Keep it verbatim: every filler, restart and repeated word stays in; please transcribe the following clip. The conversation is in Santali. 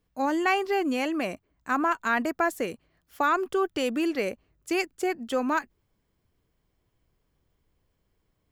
ᱚᱱᱞᱟᱭᱤᱱ ᱨᱮ ᱧᱮᱞᱢᱮ ᱟᱢᱟᱜ ᱟᱰᱮᱯᱟᱥᱮ ᱯᱷᱟᱨᱢᱼᱴᱩᱼᱴᱮᱵᱤᱞ ᱨᱮ ᱪᱮᱫ ᱪᱮᱫ ᱡᱚᱢᱟᱜ